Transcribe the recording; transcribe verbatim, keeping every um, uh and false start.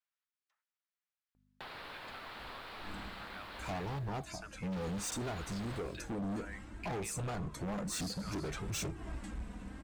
卡拉马塔成为希腊第一个脱离奥斯曼土耳其统治的城市。